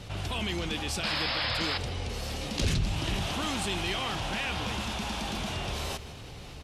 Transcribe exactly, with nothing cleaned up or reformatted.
Call me when they decide to get back to it. Bruising the arm badly.